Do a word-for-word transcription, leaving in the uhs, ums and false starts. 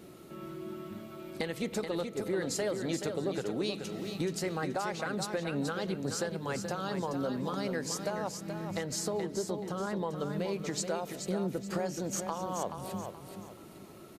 And if you took a look, if you're in sales and you took a look at a week, you'd say, my gosh, I'm spending ninety percent of my time on the minor stuff and so little time on the major stuff in the presence of.